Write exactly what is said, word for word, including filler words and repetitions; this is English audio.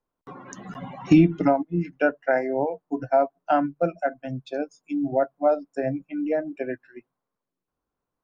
He promised the trio would have ample adventures in what was then Indian Territory.